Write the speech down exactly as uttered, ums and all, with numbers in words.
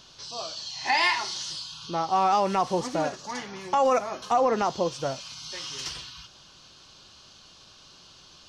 Fuck. Nah, I, I would not post that. I would I would have not posted that. Thank you.